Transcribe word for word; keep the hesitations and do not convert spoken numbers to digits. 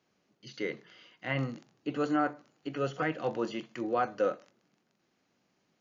state, and it was not it was quite opposite to what the